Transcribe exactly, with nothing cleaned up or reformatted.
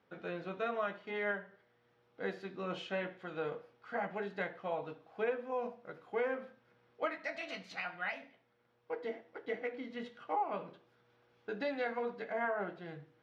But then, so then like here, basic little shape for the, crap, what is that called? A quivel? A quiv? What, that doesn't sound right. What the, what the heck is this called? The thing that holds the arrows in.